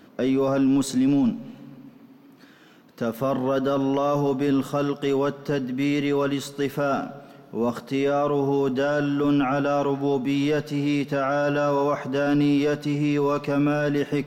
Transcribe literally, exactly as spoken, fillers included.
أيها المسلمون، تفرد الله بالخلق والتدبير والاصطفاء، واختياره دال على ربوبيته تعالى ووحدانيته وكمال حكمته